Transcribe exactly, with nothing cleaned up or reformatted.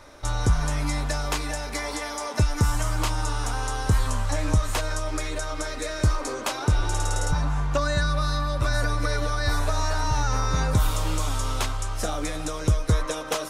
Sabiendo lo que está pasando.